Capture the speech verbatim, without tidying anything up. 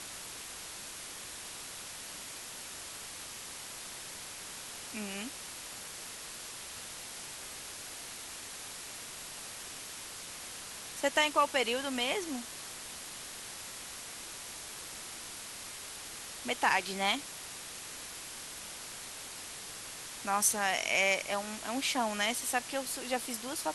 Mhm. Você tá em qual período mesmo? Metade, né? Nossa, é, é um, é um chão, né? Você sabe que eu su- já fiz duas